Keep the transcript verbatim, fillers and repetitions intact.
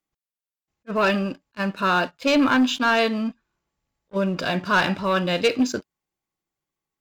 Wir wollen ein paar Themen anschneiden und ein paar empowernde Erlebnisse